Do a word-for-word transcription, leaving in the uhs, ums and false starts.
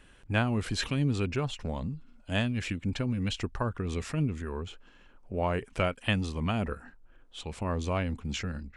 Now, if his claim is a just one, and if you can tell me Mister Parker is a friend of yours, why, that ends the matter, so far as I am concerned.